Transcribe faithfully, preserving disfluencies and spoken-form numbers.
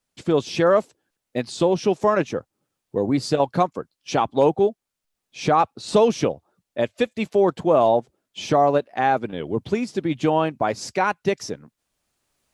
Nashville's Sheriff and Social Furniture, where we sell comfort. Shop local, shop social at fifty-four twelve Charlotte Avenue. We're pleased to be joined by Scott Dixon,